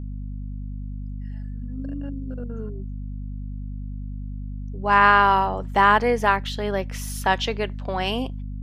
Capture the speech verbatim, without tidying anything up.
Ooh. Wow, that is actually like such a good point.